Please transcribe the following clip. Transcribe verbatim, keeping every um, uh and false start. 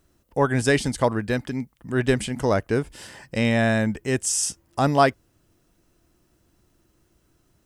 organization is called Redemption Redemption Collective, and it's unlike